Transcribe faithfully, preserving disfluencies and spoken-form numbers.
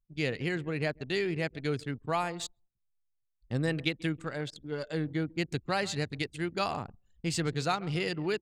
get it. Here's what he'd have to do. He'd have to go through Christ. And then to get through Christ, uh, get to Christ, he'd have to get through God. He said, because I'm hid with